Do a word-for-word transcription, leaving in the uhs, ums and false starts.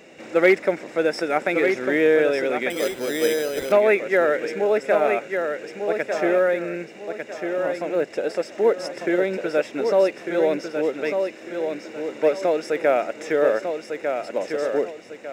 The ride comfort for this is, I think, it's really, really good. It's not like you're. It's more like a, like a touring, like a touring. It's not really. It's a sports touring position. It's not like full on sport bike, but it's not just like a, a tour. It's not just like a, a tour.